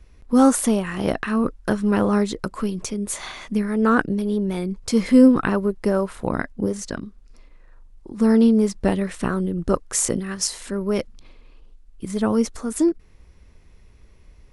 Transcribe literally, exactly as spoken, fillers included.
Well, say I, out of my large acquaintance, there are not many men to whom I would go for wisdom. Learning is better found in books, and as for wit, is it always pleasant?